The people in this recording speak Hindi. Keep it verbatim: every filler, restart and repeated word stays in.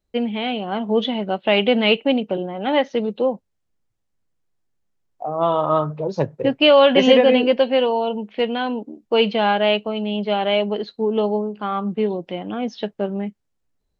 दिन है यार, हो जाएगा। फ्राइडे नाइट में निकलना है ना वैसे भी तो। हाँ कर सकते हैं। क्योंकि और वैसे डिले भी अभी, करेंगे तो फिर और फिर ना, कोई जा रहा है कोई नहीं जा रहा है, वो स्कूल लोगों के काम भी होते हैं ना इस चक्कर में।